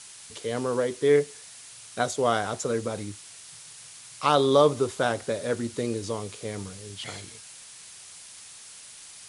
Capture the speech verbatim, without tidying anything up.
camera right there. That's why I tell everybody, I love the fact that everything is on camera in China.